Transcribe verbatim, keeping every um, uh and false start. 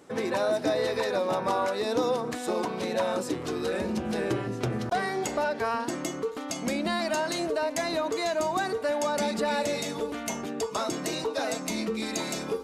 Mirada callejera, mamá, óyelo, son miradas imprudentes. Ven pa' acá, mi negra linda, que yo quiero verte guarachar. Mandinga y kikiribu.